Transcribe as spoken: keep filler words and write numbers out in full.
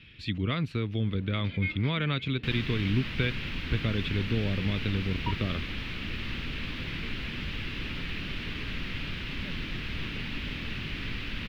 Cu siguranță vom vedea în continuare în acele teritorii lupte pe care cele două armate le vor purta.